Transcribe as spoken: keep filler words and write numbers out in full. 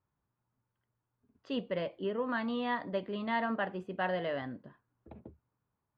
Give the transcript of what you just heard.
Chipre y Rumanía declinaron participar del evento.